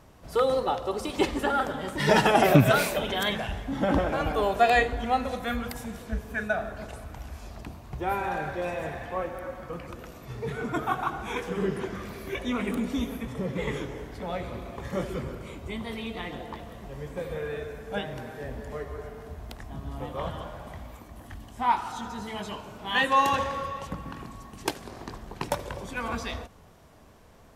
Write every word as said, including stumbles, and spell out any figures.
そういうことか、得失点差なんだね。さん組じゃないんだ。なんとお互い今のところ全部接戦だから。じゃんけんぽい。どっち？今よにん。しかもアイコン。全体的にアイコン。はい。さあ集中してみましょう。はいボーイ。後ろ任せて。